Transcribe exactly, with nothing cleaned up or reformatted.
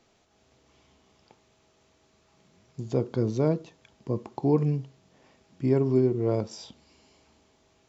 заказать попкорн первый раз